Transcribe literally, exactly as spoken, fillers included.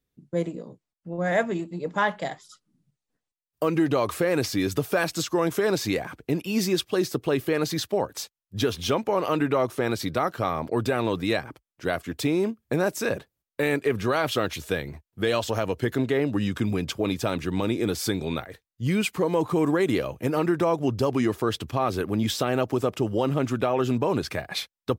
radio, wherever you get your podcast. Underdog Fantasy is the fastest growing fantasy app and easiest place to play fantasy sports. Just jump on underdog fantasy dot com or download the app, draft your team, and that's it. And if drafts aren't your thing, they also have a pick'em game where you can win twenty times your money in a single night. Use promo code radio, and Underdog will double your first deposit when you sign up with up to one hundred dollars in bonus cash. Deposit